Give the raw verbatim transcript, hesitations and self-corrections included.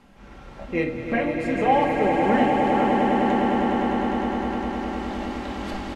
It bounces off the rim.